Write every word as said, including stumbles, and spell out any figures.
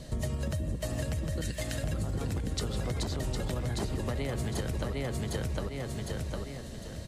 बच्चे सब बच्चे सब बड़े आदमी चलता बड़े आदमी चलता बड़े आदमी चलता बड़े आदमी चलता